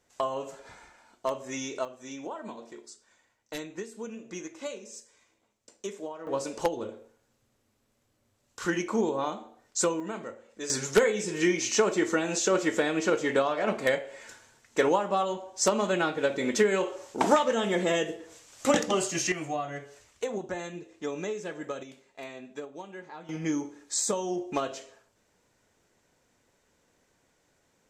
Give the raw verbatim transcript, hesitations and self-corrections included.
of, of, the, of the water molecules. And this wouldn't be the case if water wasn't polar. Pretty cool, huh? So remember, this is very easy to do. You should show it to your friends, show it to your family, show it to your dog, I don't care. Get a water bottle, some other non-conducting material, rub it on your head, put it close to a stream of water. It will bend, you'll amaze everybody, and they'll wonder how you knew so much